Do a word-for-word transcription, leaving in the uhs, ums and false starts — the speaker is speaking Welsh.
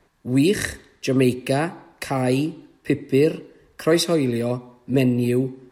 Wych, Jamaica, cai, pupur, croeshoelio, menyw,